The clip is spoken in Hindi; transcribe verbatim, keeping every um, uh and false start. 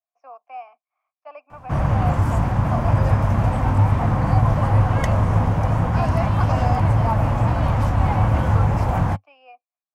सोते हैं। चल एक मैं चाहिए